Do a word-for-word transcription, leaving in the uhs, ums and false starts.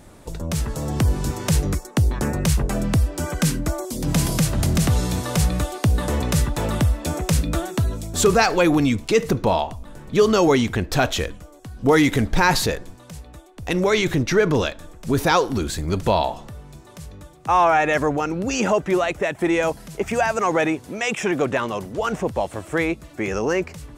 So that way when you get the ball, you'll know where you can touch it, where you can pass it, and where you can dribble it without losing the ball. All right, everyone, we hope you liked that video. If you haven't already, make sure to go download OneFootball for free via the link